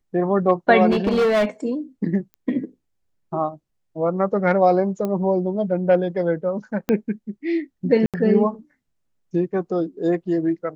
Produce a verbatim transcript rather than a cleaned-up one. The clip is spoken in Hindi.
फिर वो डॉक्टर वाली पढ़ने के जो लिए बैठती। हाँ, वरना तो घर वाले ने तो मैं बोल दूंगा डंडा लेके बैठा हूँ। फिर भी बिल्कुल। वो ठीक है, तो एक ये भी कर